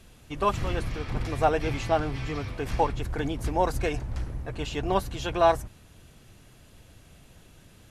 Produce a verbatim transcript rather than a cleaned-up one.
Widoczno jest na Zalewie Wiślanym, widzimy tutaj w porcie w Krynicy Morskiej jakieś jednostki żeglarskie.